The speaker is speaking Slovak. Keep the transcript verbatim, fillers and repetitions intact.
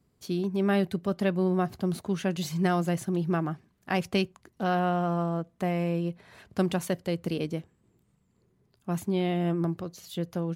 nemajú tú potrebu ma v tom skúšať, že si naozaj som ich mama. Aj v tej, uh, tej, v tom čase v tej triede. Vlastne mám pocit, že to už